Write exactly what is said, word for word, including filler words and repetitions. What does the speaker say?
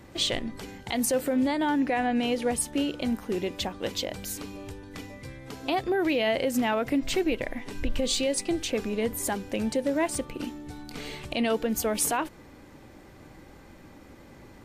and so from then on Grandma May's recipe included chocolate chips. Aunt Maria is now a contributor because she has contributed something to the recipe. In open source software,